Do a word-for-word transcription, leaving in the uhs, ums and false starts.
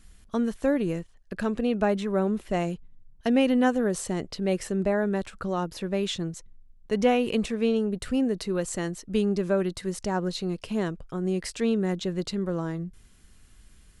On the thirtieth, accompanied by Jerome Fay, I made another ascent to make some barometrical observations, the day intervening between the two ascents being devoted to establishing a camp on the extreme edge of the timberline.